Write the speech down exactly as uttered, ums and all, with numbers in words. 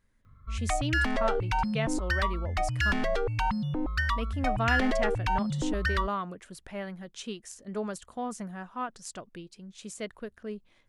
She seemed partly to guess already what was coming. Making a violent effort not to show the alarm which was paling her cheeks and almost causing her heart to stop beating, she said quickly,